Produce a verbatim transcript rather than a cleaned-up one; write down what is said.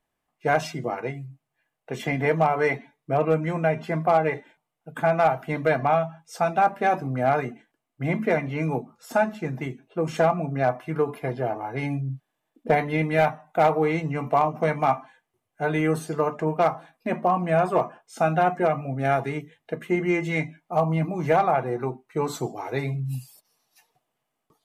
ရရှိပါတယ်။တစ်ချိန်တည်းမှာပဲမဲလ်ဘန်မြို့၌ကျင်းပတဲ့အခမ်းအနားအပြင်ဘက်မှာဆန္ဒပြသူများသည်မင်းပြိုင်ခြင်းကိုစန့်ကျင်သည့်လှုပ်ရှားမှုများပြုလုပ်ခဲ့ကြပါတယ်။ဗန်မြင်းများကာကွယ်ရေးညွန့်ပေါင်းအဖွဲ့မှအလီယိုစီလိုတိုကနှစ်ပေါင်းများစွာဆန္ဒပြမှုများသည်တဖြည်းဖြည်းချင်းအောင်မြင်မှုရလာတယ်လို့ပြောဆိုပါတယ်။